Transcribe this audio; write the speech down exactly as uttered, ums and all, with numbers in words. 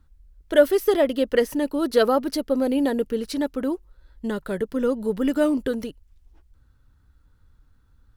Professor అడిగే ప్రశ్నకు జవాబు చెప్పమని నన్ను పిలిచినప్పుడు నా కడుపులో గుబులుగా ఉంటుంది.